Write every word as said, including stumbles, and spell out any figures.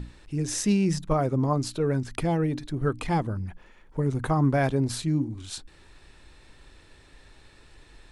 He is seized by the monster and carried to her cavern, where the combat ensues.